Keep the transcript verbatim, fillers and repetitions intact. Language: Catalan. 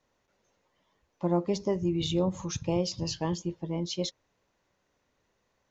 Però aquesta divisió enfosqueix les grans diferències que hi ha entre els dos.